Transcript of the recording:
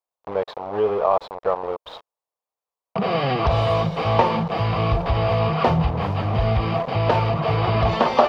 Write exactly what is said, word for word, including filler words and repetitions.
make some really awesome drum loops.